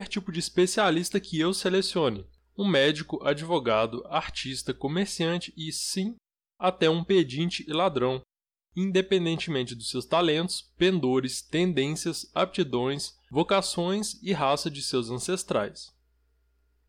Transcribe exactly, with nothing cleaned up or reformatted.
tipo de especialista que eu selecione. Um médico, advogado, artista, comerciante e, sim, até um pedinte e ladrão, independentemente dos seus talentos, pendores, tendências, aptidões, vocações e raça de seus ancestrais.